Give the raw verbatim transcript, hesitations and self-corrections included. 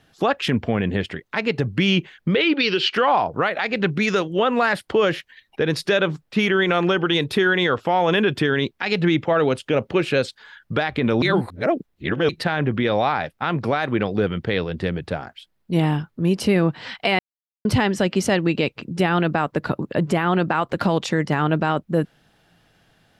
inflection point in history. I get to be maybe the straw, right? I get to be the one last push that instead of teetering on liberty and tyranny or falling into tyranny, I get to be part of what's going to push us back into it's really time to be alive. I'm glad we don't live in pale and timid times. Yeah, me too. And sometimes, like you said, we get down about the down about the culture, down about the